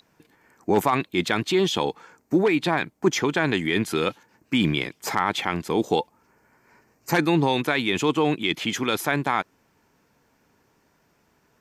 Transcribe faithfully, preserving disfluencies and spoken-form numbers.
我方也将坚守不畏战、不求战的原则，避免擦枪走火。蔡总统在演说中也提出了三大